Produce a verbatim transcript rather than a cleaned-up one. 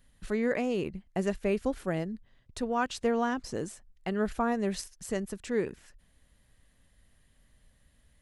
for your aid as a faithful friend to watch their lapses and refine their sense of truth.